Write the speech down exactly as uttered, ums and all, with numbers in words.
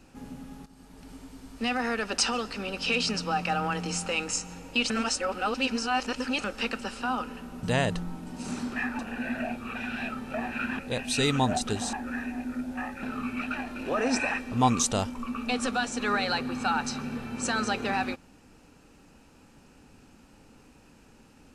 Never heard of a total communications blackout on one of these things. You must know that the would pick up the phone. Dead. Yep, see monsters. What is that? A monster. It's a busted array like we thought. Sounds like they're having